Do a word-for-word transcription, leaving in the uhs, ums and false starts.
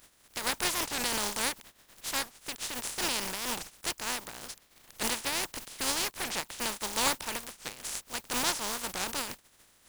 It represented an alert, sharp-featured simian man with thick eyebrows, and a very peculiar projection of the lower part of the face, like the muzzle of a baboon.